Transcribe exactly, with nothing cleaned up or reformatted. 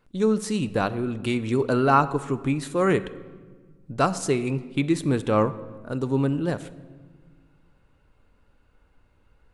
You will see that he will give you a lakh of rupees for it." Thus saying, he dismissed her, and the woman left.